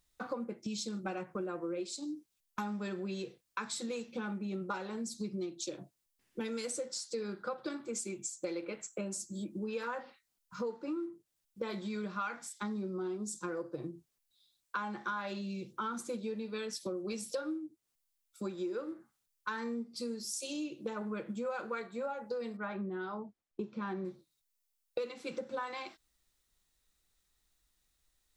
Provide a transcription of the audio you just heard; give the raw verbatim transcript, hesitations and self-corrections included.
a competition, but a collaboration, and where we actually can be in balance with nature. My message to COP twenty-six delegates is we are hoping that your hearts and your minds are open. And I ask the universe for wisdom for you, and to see that what you are, what you are doing right now, it can benefit the planet